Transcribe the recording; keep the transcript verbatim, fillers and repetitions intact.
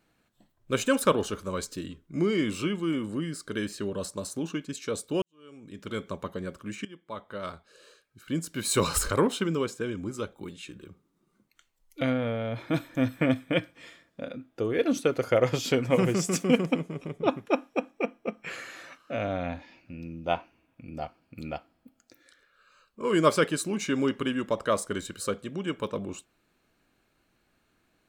Начнем с хороших новостей. Мы живы, вы, скорее всего, раз нас слушаете сейчас тоже. Интернет нам пока не отключили, пока. В принципе, все. С хорошими новостями мы закончили. Ты уверен, что это хорошая новость? Да, да, да. Ну и на всякий случай мы превью подкаст, скорее всего, писать не будем, потому что